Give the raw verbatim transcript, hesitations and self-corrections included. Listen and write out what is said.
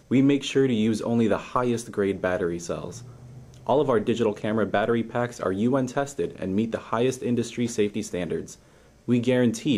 We make sure to use only the highest grade battery cells. All of our digital camera battery packs are U N tested and meet the highest industry safety standards. We guarantee